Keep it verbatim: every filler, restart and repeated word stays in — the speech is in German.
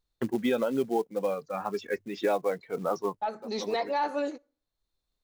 Probieren angeboten, aber da habe ich echt nicht ja sagen können. Also Die Schnecken hast du nicht